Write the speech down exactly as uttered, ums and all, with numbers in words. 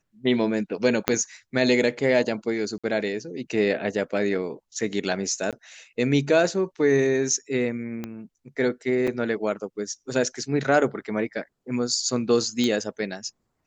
Mi momento. Bueno, pues me alegra que hayan podido superar eso y que haya podido seguir la amistad. En mi caso, pues em, creo que no le guardo, pues, o sea, es que es muy raro porque, marica, hemos, son dos días apenas.